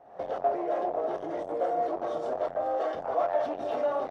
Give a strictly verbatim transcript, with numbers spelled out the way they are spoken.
Agora a gente tira